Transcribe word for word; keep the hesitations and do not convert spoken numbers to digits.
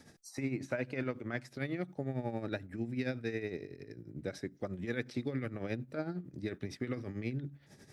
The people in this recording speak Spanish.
Sí, sabes que lo que más extraño es como las lluvias de, de hace, cuando yo era chico en los noventa y al principio de los dos mil.